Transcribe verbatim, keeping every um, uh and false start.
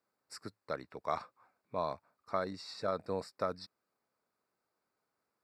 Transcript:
作ったりとか、まあ会社のスタジ